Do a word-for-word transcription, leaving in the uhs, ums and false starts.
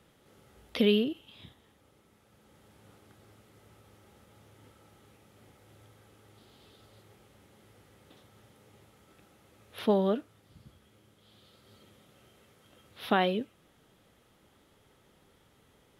three, four, five,